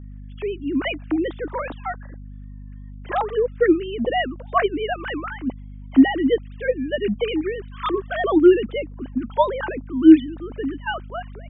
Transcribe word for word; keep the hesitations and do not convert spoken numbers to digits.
Treat you might be Mister Horace Harker. Tell him from me that I have quite made up my mind, and that it is certain that a dangerous, homicidal lunatic with Napoleonic delusions was in his house last night.